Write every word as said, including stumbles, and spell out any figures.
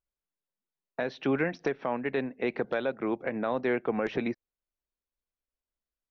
As students they founded an a cappella group and now they are commercially